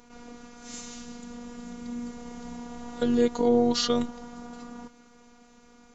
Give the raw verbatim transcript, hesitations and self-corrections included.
олег ocean